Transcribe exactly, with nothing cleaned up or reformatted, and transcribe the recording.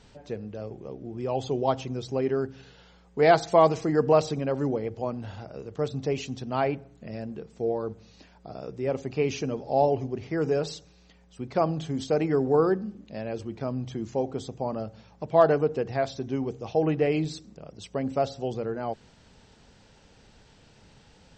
and uh, we'll be also watching this later. We ask, Father, for your blessing in every way upon uh, the presentation tonight and for uh, the edification of all who would hear this as we come to study your word and as we come to focus upon a, a part of it that has to do with the holy days, uh, the spring festivals that are now